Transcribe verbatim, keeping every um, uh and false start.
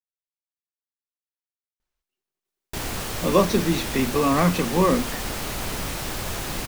A lot of these people are out of work.